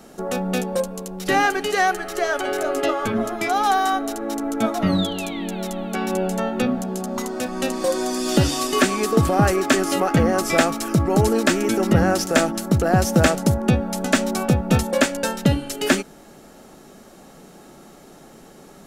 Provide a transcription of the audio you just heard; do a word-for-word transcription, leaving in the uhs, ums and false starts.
Jam it, jam it, jam it, come on. Feel the vibe is my answer. Rolling with the master, blaster.